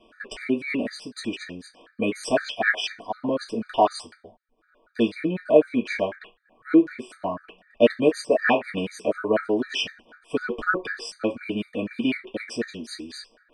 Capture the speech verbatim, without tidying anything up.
Canadian institutions made such action almost impossible. The Union of Utrecht, rudely formed, admits the agonies of a revolution for the purpose of meeting immediate exigencies.